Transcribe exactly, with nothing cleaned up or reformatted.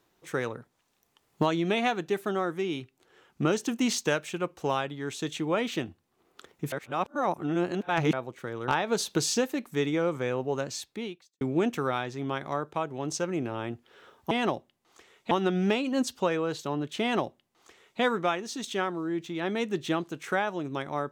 trailer. While you may have a different R V, most of these steps should apply to your situation. If you're not in a travel trailer, I have a specific video available that speaks to winterizing my R Pod one seventy-nine on the channel, on the maintenance playlist on the channel. Hey everybody, this is John Marucci. I made the jump to traveling with my R